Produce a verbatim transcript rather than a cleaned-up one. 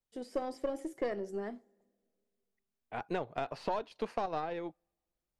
são os franciscanos, né? Ah, não, só de tu falar eu